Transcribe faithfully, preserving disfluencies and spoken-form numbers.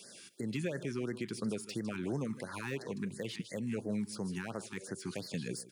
In dieser Episode geht es um das Thema Lohn und Gehalt und mit welchen Änderungen zum Jahreswechsel zu rechnen ist.